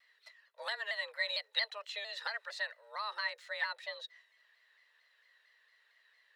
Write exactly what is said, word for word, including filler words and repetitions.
Limited ingredient dental chews, one hundred percent rawhide free options.